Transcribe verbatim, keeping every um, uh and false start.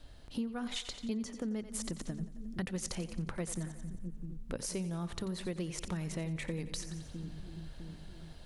He rushed into the midst of them and was taken prisoner, but soon after was released by his own troops.